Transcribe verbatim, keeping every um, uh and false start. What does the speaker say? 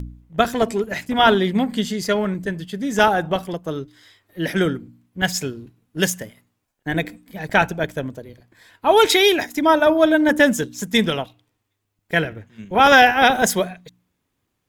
بخلط الاحتمال اللي ممكن شيء يسوون نينتندو كذي زائد بخلط الحلول نفس اللسته يعني انا كاتب اكثر من طريقه. اول شيء الاحتمال الاول انه تنزل ستين دولار كلعبه وهذا اسوأ